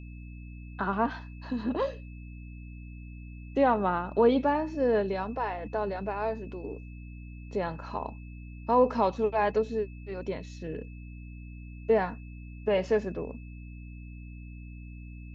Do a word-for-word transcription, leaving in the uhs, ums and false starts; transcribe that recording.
啊，这样吗？我一般是两百到两百二十度这样烤，然后我烤出来都是有点湿。对啊，对，摄氏度。